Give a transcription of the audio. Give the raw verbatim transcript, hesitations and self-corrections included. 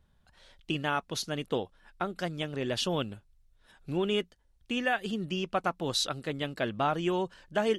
Tinapos na nito ang kanyang relasyon. Ngunit tila hindi patapos ang kanyang kalbaryo dahil